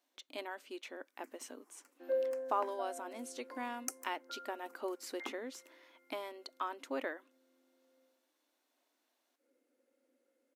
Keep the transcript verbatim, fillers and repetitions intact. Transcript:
in our future episodes. Follow us on Instagram at Chicana Code Switchers and on Twitter.